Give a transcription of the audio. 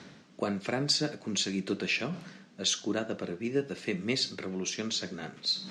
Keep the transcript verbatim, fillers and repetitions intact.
Quan França aconseguí tot això, es curà de per vida de fer més revolucions sagnants.